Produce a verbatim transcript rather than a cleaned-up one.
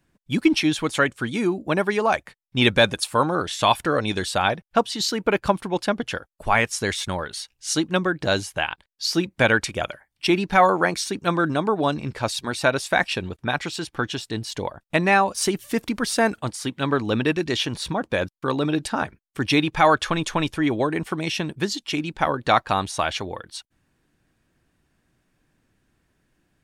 You can choose what's right for you whenever you like. Need a bed that's firmer or softer on either side? Helps you sleep at a comfortable temperature. Quiets their snores. Sleep Number does that. Sleep better together. J D Power ranks Sleep Number number one in customer satisfaction with mattresses purchased in-store. And now, save fifty percent on Sleep Number limited edition smart beds for a limited time. For J D Power twenty twenty-three award information, visit j d power dot com slash awards.